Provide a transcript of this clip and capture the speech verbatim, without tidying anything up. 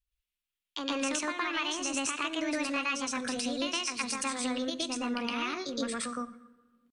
En el seu palmarès destaquen dues medalles aconseguides als Jocs Olímpics de Montreal i Moscou.